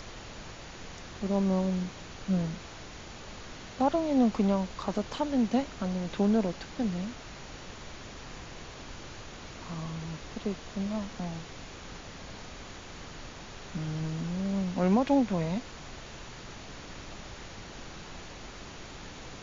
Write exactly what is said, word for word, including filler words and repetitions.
그러면 응. 따릉이는 그냥 가서 타면 돼? 아니면 돈을 어떻게 내? 아, 그래 있구나. 어. 음, 얼마 정도 해?